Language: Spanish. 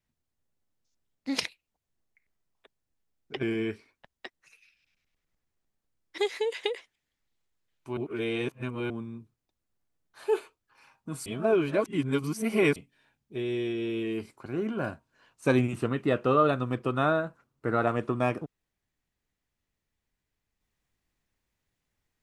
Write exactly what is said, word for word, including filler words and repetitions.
Eh, pues un... No sé, una ducha y no puse eso. Eh, ¿cuál es la? O sea, al inicio metía todo, ahora no meto nada, pero ahora meto una,